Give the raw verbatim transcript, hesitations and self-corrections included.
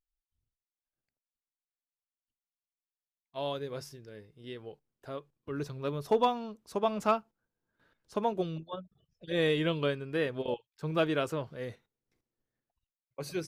어, 네, 맞습니다. 예. 이게 뭐 다 원래 정답은 소방 소방사, 소방 공무원, 예, 이런 거였는데 뭐 정답이라서 예. 맞추셨